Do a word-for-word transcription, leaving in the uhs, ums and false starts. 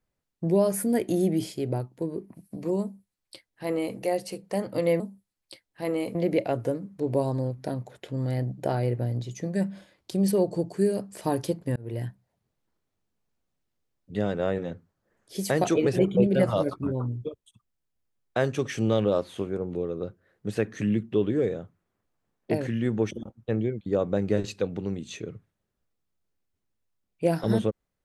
Bu aslında iyi bir şey bak. Bu bu hani gerçekten önemli. Hani önemli bir adım bu bağımlılıktan kurtulmaya dair bence. Çünkü kimse o kokuyu fark etmiyor bile. Yani aynen. Hiç En fa çok mesela elindekini bile neyden rahatsız farkında oluyorum? olmuyor. En çok şundan rahatsız oluyorum bu arada. Mesela küllük doluyor ya. O Evet. küllüğü boşaltırken diyorum ki ya ben gerçekten bunu mu içiyorum? Ya Ama ha sonra